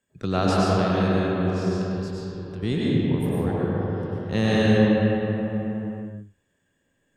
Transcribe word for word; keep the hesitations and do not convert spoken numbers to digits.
The last one I did was three or four, and